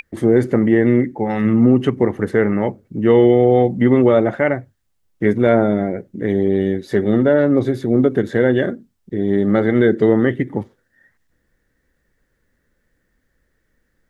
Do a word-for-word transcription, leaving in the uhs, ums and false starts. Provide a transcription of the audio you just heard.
ciudades también con mucho por ofrecer, ¿no? Yo vivo en Guadalajara, que es la eh, segunda, no sé, segunda, tercera ya, eh, más grande de todo México.